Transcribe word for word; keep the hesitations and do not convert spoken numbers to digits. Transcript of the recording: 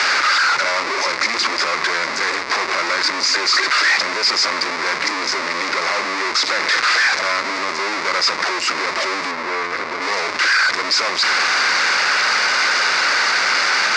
uh, or at least without uh, the proper licenses. And this is something that is illegal. How do you expect uh, you know, those that are supposed to be upholding the, the law themselves